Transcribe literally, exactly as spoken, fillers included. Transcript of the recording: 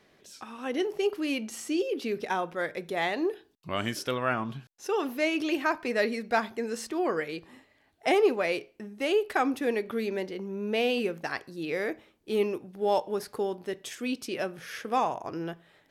Oh, I didn't think we'd see Duke Albert again. Well, he's still around. Sort of vaguely happy that he's back in the story. Anyway, they come to an agreement in May of that year in what was called the Treaty of Schwan.